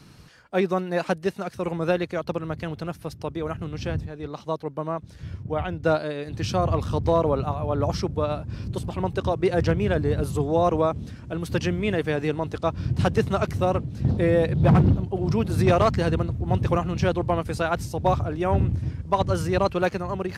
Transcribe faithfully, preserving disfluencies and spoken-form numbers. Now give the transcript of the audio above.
أيضا حدثنا أكثر. رغم ذلك يعتبر المكان متنفس طبيعي، ونحن نشاهد في هذه اللحظات ربما وعند انتشار الخضار والعشب تصبح المنطقة بيئة جميلة للزوار والمستجمين في هذه المنطقة. تحدثنا أكثر عن وجود زيارات لهذه المنطقة، ونحن نشاهد ربما في ساعات الصباح اليوم بعض الزيارات، ولكن الأمر